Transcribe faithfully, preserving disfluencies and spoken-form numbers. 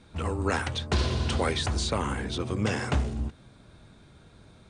A rat, twice the size of a man.